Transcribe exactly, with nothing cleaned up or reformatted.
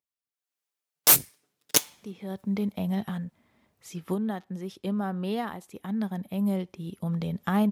Die Hirten den Engel an. Sie wunderten sich immer mehr als die anderen Engel, die um den ein